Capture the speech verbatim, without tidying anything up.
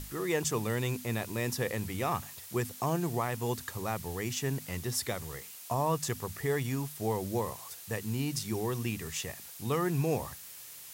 experiential learning in Atlanta and beyond with unrivaled collaboration and discovery, all to prepare you for a world that needs your leadership. Learn more